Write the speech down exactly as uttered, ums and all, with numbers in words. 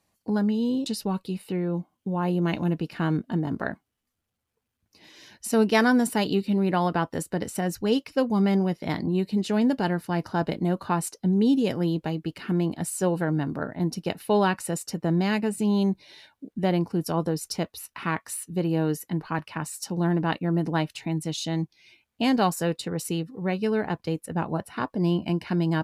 let me just walk you through why you might want to become a member. So again, on the site, you can read all about this, but it says, wake the woman within. You can join the Butterfly Club at no cost immediately by becoming a silver member, and to get full access to the magazine that includes all those tips, hacks, videos, and podcasts to learn about your midlife transition, and also to receive regular updates about what's happening and coming up